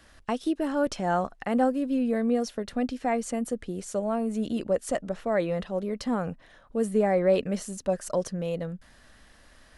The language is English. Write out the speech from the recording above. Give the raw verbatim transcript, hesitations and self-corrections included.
I keep a hotel, and I'll give you your meals for twenty-five cents apiece so long as you eat what's set before you and hold your tongue, was the irate Missus Buck's ultimatum.